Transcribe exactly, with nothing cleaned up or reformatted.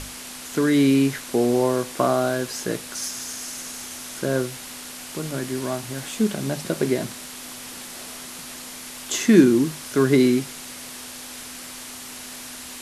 three, four, five, six, seven. What did I do wrong here? Shoot, I messed up again. Two, three,